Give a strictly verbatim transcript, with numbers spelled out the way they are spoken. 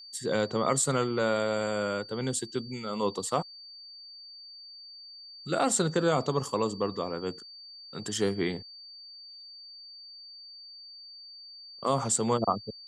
آه، تم- ارسنال آه، ثمانية وستين نقطة صح؟ لا ارسنال كده يعتبر خلاص برضو على فكرة. انت شايف ايه؟ اه حسموها.